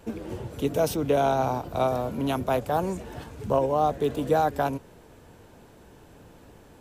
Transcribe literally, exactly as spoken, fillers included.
Kita sudah uh, menyampaikan bahwa P tiga akan